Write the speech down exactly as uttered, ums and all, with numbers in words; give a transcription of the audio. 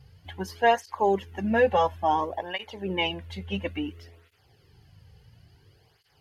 It was first called the "mobile file" and later renamed to Gigabit.